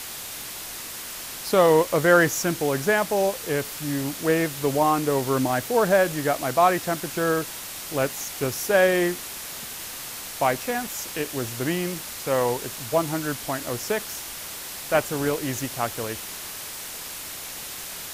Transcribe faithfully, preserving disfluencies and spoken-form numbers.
So a very simple example, if you wave the wand over my forehead, you got my body temperature. Let's just say, by chance, it was the mean, so it's one hundred point zero six. That's a real easy calculation.